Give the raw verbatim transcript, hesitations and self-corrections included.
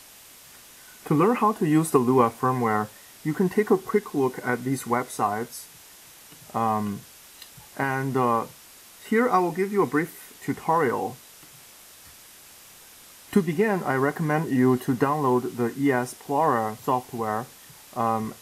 To learn how to use the Lua firmware, you can take a quick look at these websites. Um, and uh, here I will give you a brief tutorial. To begin, I recommend you to download the ESPLORER software. Um,